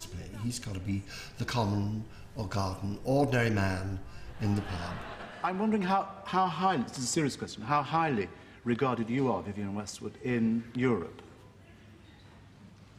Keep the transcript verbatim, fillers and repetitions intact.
He's got to be the common or garden, ordinary man in the pub. I'm wondering how, how highly, this is a serious question, how highly regarded you are, Vivienne Westwood, in Europe?